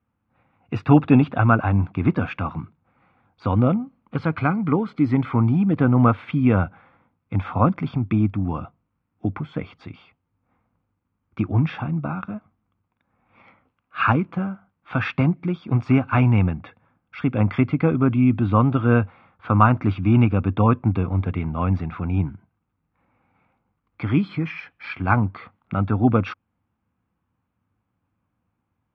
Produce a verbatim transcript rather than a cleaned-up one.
Es tobte nicht einmal ein Gewittersturm, sondern es erklang bloß die Sinfonie mit der Nummer vier in freundlichem B-Dur, Opus sechzig. Die unscheinbare? Heiter, verständlich und sehr einnehmend, schrieb ein Kritiker über die besondere, vermeintlich weniger bedeutende unter den neun Sinfonien. Griechisch schlank nannte Robert